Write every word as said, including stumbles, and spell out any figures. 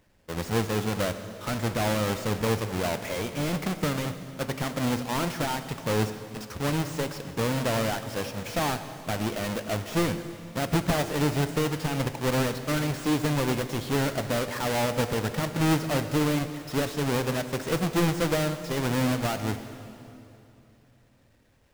Services, those are the one hundred dollars or so bills that we all pay, and confirming that the company is on track to close its twenty-six billion dollars acquisition of Shaw by the end of June. Now, Peak-Pals, it is your favorite time of the quarter. It's earnings season where we get to hear about how all of our favorite companies are doing. So yesterday we heard that Netflix isn't doing so well. Today we're hearing about Rogers